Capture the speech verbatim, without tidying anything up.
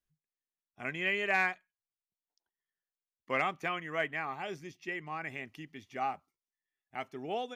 I don't need any of that. But I'm telling you right now, how does this Jay Monahan keep his job? After all the